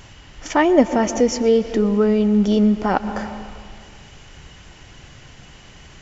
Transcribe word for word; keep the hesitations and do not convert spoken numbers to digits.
Find the fastest way to Waringin Park.